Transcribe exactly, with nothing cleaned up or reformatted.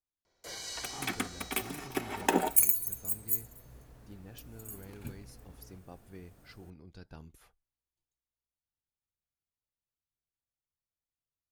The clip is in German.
Die National Railways of Zimbabwe schon unter Dampf.